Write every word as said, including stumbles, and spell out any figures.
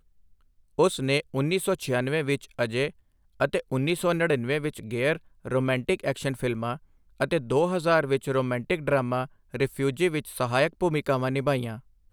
ਉਸ ਨੇ ਉੱਨੀ ਸੌ ਛਿਆਨਵੇਂ ਵਿੱਚ ਅਜੇ ਅਤੇ ਉੱਨੀ ਸੌ ਨੜੀਨਵੇਂ ਵਿੱਚ ਗੇਅਰ ਰੋਮਾਂਟਿਕ ਐਕਸ਼ਨ ਫਿਲਮਾਂ ਅਤੇ ਦੋ ਹਜ਼ਾਰ ਵਿੱਚ ਰੋਮਾਂਟਿਕ ਡਰਾਮਾ ਰਿਫਿਊਜੀ ਵਿੱਚ ਸਹਾਇਕ ਭੂਮਿਕਾਵਾਂ ਨਿਭਾਈਆਂ।